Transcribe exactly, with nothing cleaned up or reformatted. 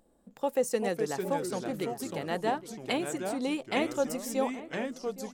professionnel de la fonction publique du Canada, intitulé « Introduction